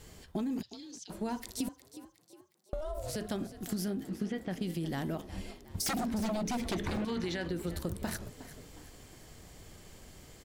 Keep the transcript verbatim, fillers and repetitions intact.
On aimerait bien savoir qui vous êtes, en, vous, en, vous êtes arrivé là. Alors, si vous pouvez nous dire quelques mots déjà de votre parcours.